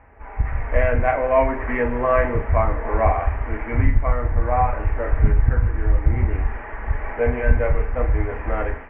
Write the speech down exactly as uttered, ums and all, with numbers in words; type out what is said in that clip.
And that will always be in line with parampara. So if you leave parampara and start to interpret your own meanings, then you end up with something that's not